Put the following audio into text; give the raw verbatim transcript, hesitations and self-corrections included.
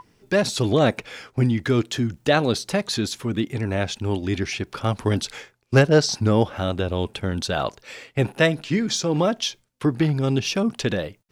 Best of luck when you go to Dallas, Texas for the International Leadership Conference. Let us know how that all turns out. And thank you so much for being on the show today.